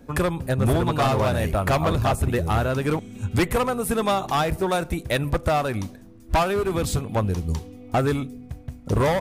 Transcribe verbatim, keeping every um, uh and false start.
വിക്രം എന്ന സിനിമ കാണുവാനായിട്ടാണ് കമൽഹാസന്റെ ആരാധകരും. വിക്രം എന്ന സിനിമ ആയിരത്തി തൊള്ളായിരത്തി എൺപത്തി ആറിൽ പഴയൊരു വെർഷൻ വന്നിരുന്നു. അതിൽ റോ